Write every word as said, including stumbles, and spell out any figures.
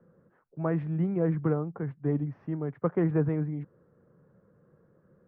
com umas linhas brancas dele em cima, tipo aqueles desenhozinhos